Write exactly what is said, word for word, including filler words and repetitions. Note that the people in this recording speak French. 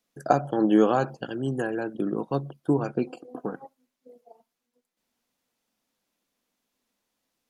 Apendura termine à la de l'Europe Tour avec points.